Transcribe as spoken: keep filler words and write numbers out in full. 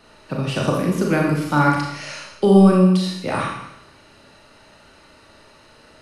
Ich habe euch auch auf Instagram gefragt. Und ja,